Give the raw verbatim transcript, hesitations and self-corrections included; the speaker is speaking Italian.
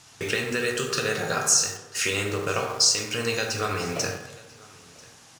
prendere tutte le ragazze, finendo però sempre negativamente.